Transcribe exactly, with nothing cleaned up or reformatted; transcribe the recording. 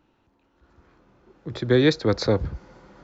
у тебя есть ватсап